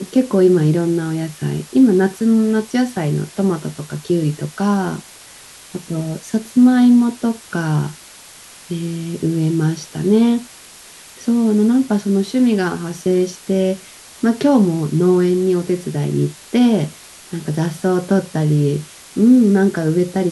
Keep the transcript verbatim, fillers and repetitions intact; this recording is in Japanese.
結構今いろんなお野菜、今夏の夏野菜のトマトとかキュウリとか、あと、さつまいもとか、えー植えましたね。そう、あの、なんかその趣味が派生して、まあ今日も農園にお手伝いに行って、なんか雑草を取ったり、うん、なんか植えたり